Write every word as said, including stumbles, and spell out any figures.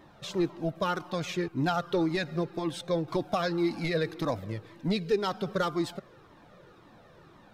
Uparto się na tą jedną polską kopalnię i elektrownię. Nigdy na to Prawo i Sprawiedliwość